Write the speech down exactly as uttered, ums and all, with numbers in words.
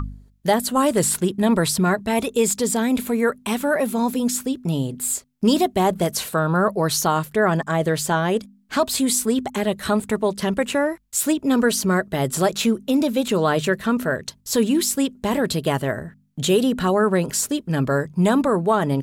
That's why the Sleep Number Smart Bed is designed for your ever-evolving sleep needs. Need a bed that's firmer or softer on either side? Helps you sleep at a comfortable temperature? Sleep Number Smart Beds let you individualize your comfort, so you sleep better together. J D Power ranks Sleep Number number one in